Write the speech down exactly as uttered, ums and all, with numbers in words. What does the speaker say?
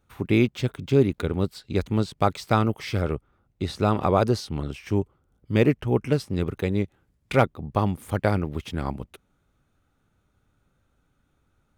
Footage چھَکھ جٲری کٔرمٕژ یَتھ منٛز پاکِستانُک شہر اِسلام آبادَس منٛز چھُ میرِٹ ہوٹلَس نٮ۪برٕ کَنہِ ٹرک بم پھٹان ؤچھنہٕ آمُت۔